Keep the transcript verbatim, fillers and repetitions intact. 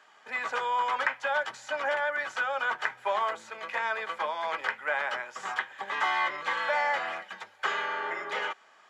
He's home in Tucson, Arizona, for some California grass.